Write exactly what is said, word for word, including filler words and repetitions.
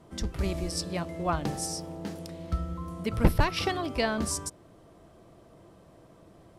to previous ones. The professional guns